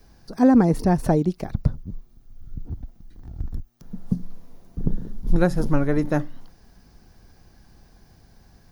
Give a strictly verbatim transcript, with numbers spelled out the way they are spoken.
a la maestra Zairi Karp. Gracias, Margarita.